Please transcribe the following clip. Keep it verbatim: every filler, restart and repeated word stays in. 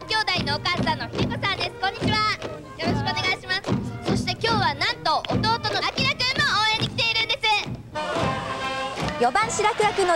兄弟のお母さんのひでこさんです。こんにちは。よろしくお願いします。そして今日はなんと弟のあきらくんも応援に来ているんです。よばん白倉くんの